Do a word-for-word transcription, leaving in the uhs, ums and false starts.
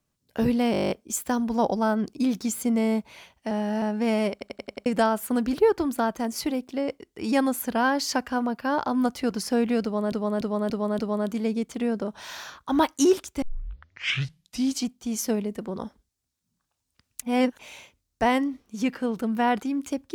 Öyle, İstanbul'a olan ilgisini, eee, ve edasını biliyordum zaten. Sürekli yanı sıra şaka maka anlatıyordu, söylüyordu bana, du bana, du bana, du bana, du bana dile getiriyordu. Ama ilk de ciddi ciddi söyledi bunu. Eee, ben yıkıldım. Verdiğim tepki